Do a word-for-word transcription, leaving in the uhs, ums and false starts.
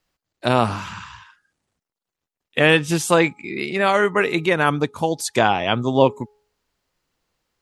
Uh, and it's just like, you know, everybody, again, I'm the Colts guy. I'm the local